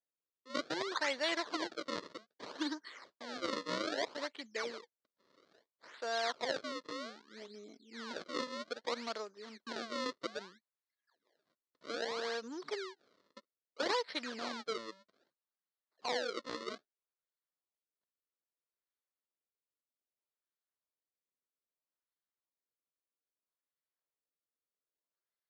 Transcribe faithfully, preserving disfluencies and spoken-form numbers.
مش عايزاه يروح شكلي اتضايق، فخلاص ممكن يعني نتفق المرة دي ونتقدم. ممكن ايه رأيك في اليونان؟ أو